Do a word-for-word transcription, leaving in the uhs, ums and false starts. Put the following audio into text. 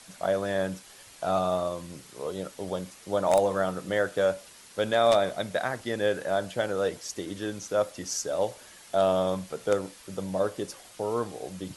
Thailand, um, you know, went went all around America. But now I, I'm back in it, and I'm trying to like stage it and stuff to sell. Um, but the the market's horrible because